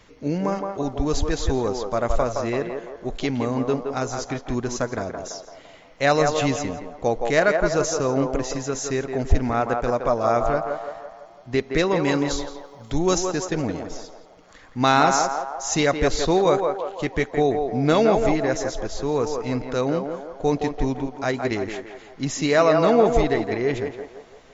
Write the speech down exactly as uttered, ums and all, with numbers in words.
uma ou duas pessoas para fazer o que mandam as Escrituras Sagradas. Elas dizem: qualquer acusação precisa ser confirmada pela palavra de pelo menos duas testemunhas. Mas, se a pessoa que pecou não ouvir essas pessoas, então conte tudo à igreja. E se ela não ouvir a igreja,